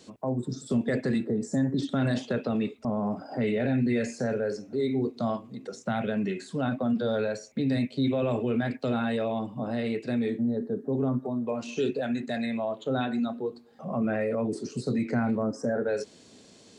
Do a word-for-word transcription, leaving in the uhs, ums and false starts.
augusztus huszonkettedikei Szent István estet, amit a helyi er em dé es szervez régóta, itt a sztár vendég Szulák Andrea lesz. Mindenki valahol megtalálja a helyét, reméljük minél több programpontban, sőt említeném a családi napot, amely augusztus huszadikán van szervez.